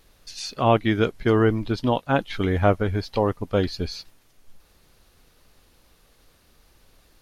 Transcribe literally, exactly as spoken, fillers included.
Some argue that Purim does not actually have a historical basis.